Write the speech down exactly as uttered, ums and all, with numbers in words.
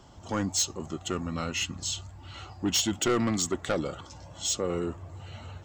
points of the terminations, which determines the color. So